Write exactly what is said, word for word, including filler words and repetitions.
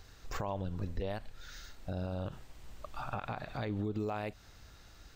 problem with that. uh, I, I would like